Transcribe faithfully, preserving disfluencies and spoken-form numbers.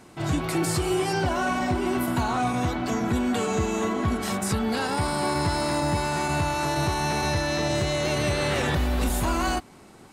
You can see your life out the window tonight.